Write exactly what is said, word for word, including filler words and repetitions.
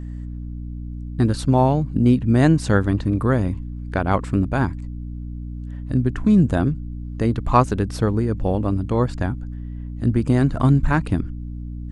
and a small, neat manservant in grey got out from the back, and between them they deposited Sir Leopold on the doorstep and began to unpack him.